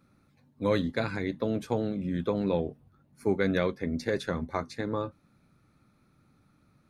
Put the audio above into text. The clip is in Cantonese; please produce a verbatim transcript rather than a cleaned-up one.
我依家喺東涌裕東路，附近有停車場泊車嗎